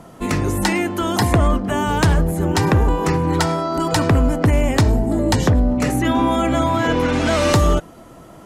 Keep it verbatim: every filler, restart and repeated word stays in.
Eu sinto saudades, amor, do que prometemos, que esse amor não é pra nós.